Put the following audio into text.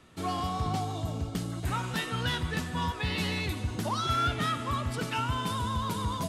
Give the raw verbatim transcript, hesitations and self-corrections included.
Nothing left it for me. Oh, my folks are gone.